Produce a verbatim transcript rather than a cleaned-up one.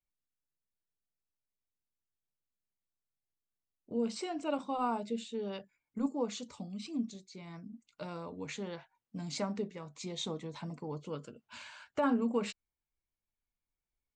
我现在的话，就是如果是同性之间，呃，我是能相对比较接受，就是他们给我做这个。